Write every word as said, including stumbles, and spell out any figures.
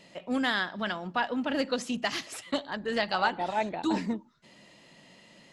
Una, bueno, un par, un par de cositas antes de acabar. Arranca, arranca. Tú,